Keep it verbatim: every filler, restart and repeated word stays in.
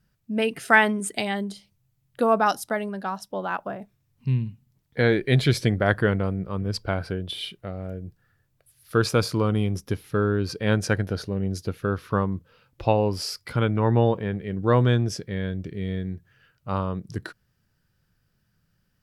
make friends and go about spreading the gospel that way. Hmm. Uh, interesting background on, on this passage. Uh, First Thessalonians differs and Second Thessalonians differ from Paul's kind of normal in, in Romans and in um, the